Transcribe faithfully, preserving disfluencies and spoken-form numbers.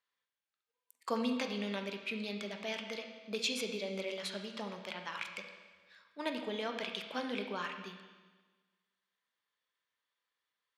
Convinta di non avere più niente da perdere, decise di rendere la sua vita un'opera d'arte. Una di quelle opere che quando le guardi